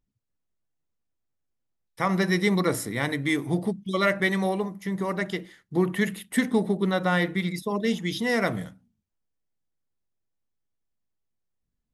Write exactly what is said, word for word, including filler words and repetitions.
Tam da dediğim burası. Yani bir hukukçu olarak benim oğlum, çünkü oradaki bu Türk Türk hukukuna dair bilgisi orada hiçbir işine yaramıyor.